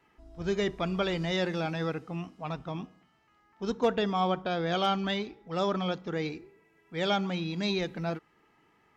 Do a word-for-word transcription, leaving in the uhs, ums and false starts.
புதுகை பண்பலை நேயர்கள் அனைவருக்கும் வணக்கம். புதுக்கோட்டை மாவட்ட வேளாண்மை உழவர் நலத்துறை வேளாண்மை இணை இயக்குனர்